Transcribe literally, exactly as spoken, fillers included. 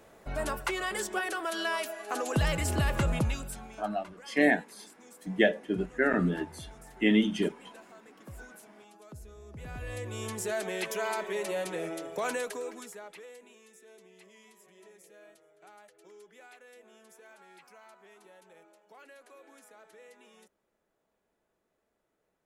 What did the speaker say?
On the chance to get to the pyramids in Egypt.